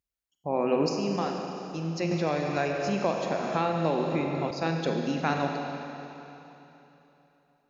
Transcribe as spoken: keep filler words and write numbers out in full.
何老師問：現正在荔枝角長坑路勸學生早啲返屋